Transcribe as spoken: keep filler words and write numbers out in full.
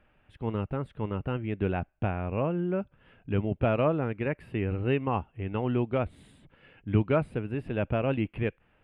ce qu'on entend, ce qu'on entend vient de la parole. Le mot parole en grec, c'est rhéma et non logos. Logos, ça veut dire c'est la parole écrite.